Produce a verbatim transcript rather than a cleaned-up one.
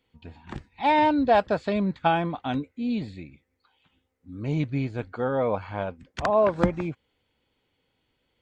and at the same time uneasy. Maybe the girl had already